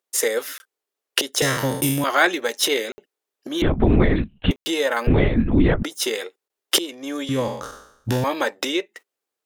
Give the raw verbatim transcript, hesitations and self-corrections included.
UNICEF kicako i mwaka alip acel mia abongwen ki pyera angwen wi abicel ki New York, boma madit